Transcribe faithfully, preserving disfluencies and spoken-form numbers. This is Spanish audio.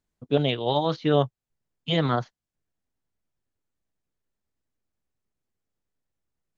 propio negocio y demás.